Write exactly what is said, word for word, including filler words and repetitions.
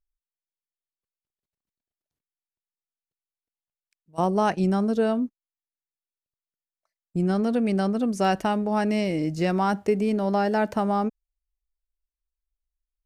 Vallahi inanırım. İnanırım inanırım zaten bu hani cemaat dediğin olaylar tamam